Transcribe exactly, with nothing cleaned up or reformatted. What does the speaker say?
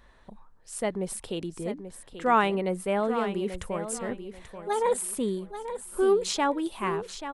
said Miss Katydid, drawing an azalea leaf towards her. Let us see. Whom shall we have?